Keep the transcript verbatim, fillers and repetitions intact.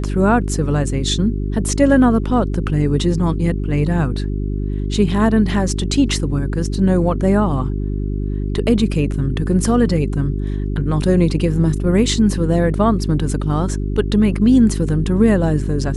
throughout civilization, had still another part to play which is not yet played out. She had and has to teach the workers to know what they are, to educate them, to consolidate them, and not only to give them aspirations for their advancement as a class, but to make means for them to realize those aspirations.